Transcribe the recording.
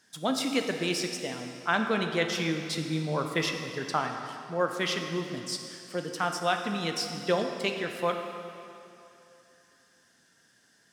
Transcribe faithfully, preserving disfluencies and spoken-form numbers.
Once you get the basics down, I'm going to get you to be more efficient with your time, more efficient movements. For the tonsillectomy, it's don't take your foot